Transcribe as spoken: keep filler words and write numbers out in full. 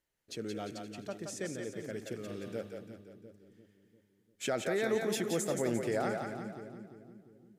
celuilalt, ci toate semnele pe care celălalt le dă. Și al treilea lucru, și cu ăsta voi încheia,